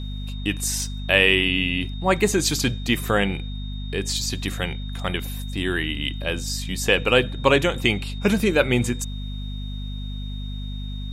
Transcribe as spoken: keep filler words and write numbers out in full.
it's a... Well, I guess it's just a different... It's just a different kind of theory, as you said. But I, but I don't think... I don't think that means it's